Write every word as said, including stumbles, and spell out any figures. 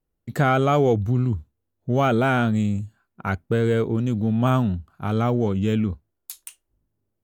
Ìka aláwọ̀ búlúù wà láàárín àpẹẹrẹ onígun márùn-ún aláwọ̀ yẹ́lò.